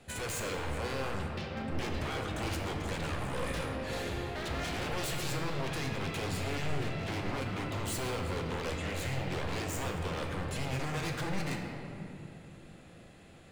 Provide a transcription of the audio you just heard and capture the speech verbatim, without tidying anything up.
face à l'envers, de peur que je me prenne un verre. J'ai d'abord suffisamment de bouteilles dans le casier, de boîtes de conserve dans la cuisine, de réserves dans la cantine, et on avait commis des